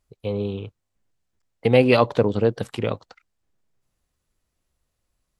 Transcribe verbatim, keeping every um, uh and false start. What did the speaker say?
يعني دماغي اكتر وطريقة تفكيري اكتر.